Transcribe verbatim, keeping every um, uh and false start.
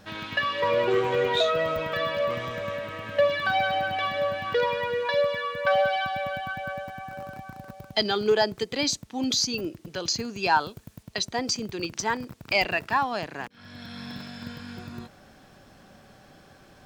En el noranta-tres punt cinc del seu dial estan sintonitzant R K O R.